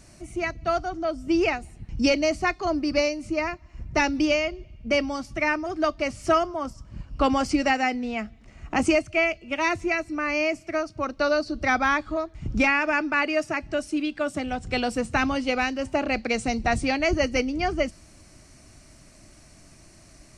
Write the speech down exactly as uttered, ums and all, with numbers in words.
Todos los días, y en esa convivencia también demostramos lo que somos como ciudadanía. Así es que gracias, maestros, por todo su trabajo. Ya van varios actos cívicos en los que los estamos llevando, estas representaciones desde niños de